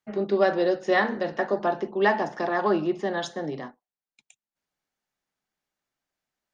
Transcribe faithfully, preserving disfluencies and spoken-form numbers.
puntu bat berotzean, bertako partikulak azkarrago higitzen hasten dira.